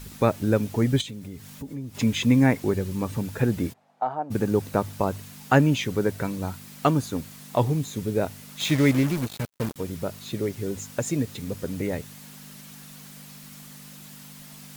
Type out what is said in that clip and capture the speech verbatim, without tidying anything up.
pa lam koibashingi pukning chingshningai oiraba mafam kharadi ahanbada Loktak Path, ani subada Kangla amasung ahum subada Shiroi Lili Vishakham oriba Shiroi Hills asina chingba panba yai.